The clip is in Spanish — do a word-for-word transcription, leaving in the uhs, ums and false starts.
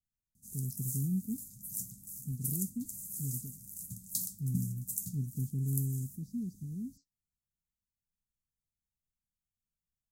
Puede ser blanco, rojo y el verde. Eh, y el pozole, pues sí, es maíz.